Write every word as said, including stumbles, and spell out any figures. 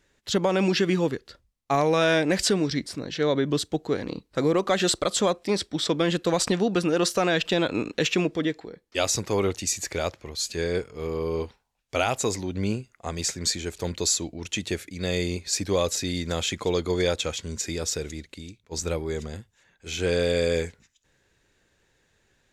třeba nemůže vyhovět, ale nechce mu říct, ne, že jo, aby byl spokojený, tak ho dokáže spracovat tým způsobem, že to vlastně vůbec nedostane a ještě, ještě mu poděkuje. Já jsem to hovoril tisíckrát prostě. Uh, práca s ľuďmi, a myslím si, že v tomto sú určite v inej situácii naši kolegovia, čašníci a servírky, pozdravujeme, že